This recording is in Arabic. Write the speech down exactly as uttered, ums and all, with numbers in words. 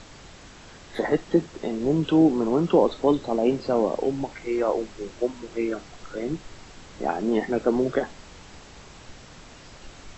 في حتة ان انتوا من وانتوا اطفال طالعين سوا، امك هي امه وامه هي امك، فاهم؟ يعني احنا كان ممكن